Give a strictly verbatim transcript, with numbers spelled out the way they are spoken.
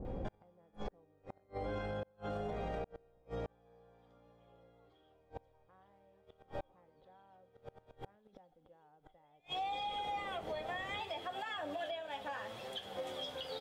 สวยไหมเดี๋ยวทำหน้าเหมือนโมเดลหน่อยค่ะ